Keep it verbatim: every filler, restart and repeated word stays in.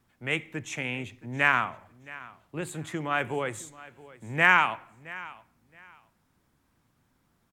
Make the change now. Listen to my voice now.